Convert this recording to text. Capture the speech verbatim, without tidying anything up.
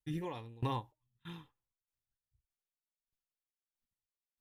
이걸 아는구나.